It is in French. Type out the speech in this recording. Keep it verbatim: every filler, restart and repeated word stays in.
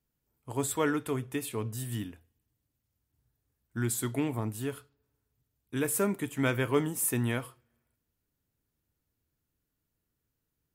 reçoit l'autorité sur dix villes. Le second vint dire « La somme que tu m'avais remise, Seigneur,